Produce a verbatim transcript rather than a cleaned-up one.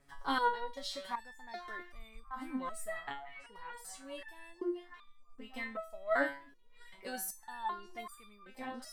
Um, I went to Chicago for my birthday. When was that? Last weekend? Weekend before? It was um Thanksgiving weekend.